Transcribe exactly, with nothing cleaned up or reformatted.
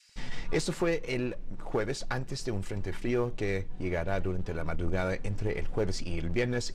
Esto fue el jueves antes de un frente frío que llegará durante la madrugada entre el jueves y el viernes